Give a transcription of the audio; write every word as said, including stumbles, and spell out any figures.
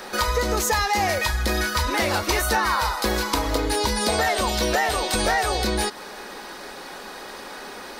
¿Qué tú sabes? ¡Mega fiesta! Perú, Perú, Perú.